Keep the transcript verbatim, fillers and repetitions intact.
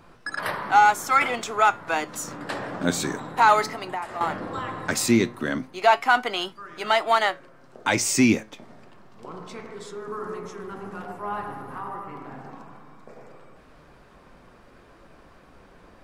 Uh, sorry to interrupt, but... I see it. Power's coming back on. I see it, Grim. You got company. You might want to... I see it. Want to check the server and make sure nothing got fried when the power came back on.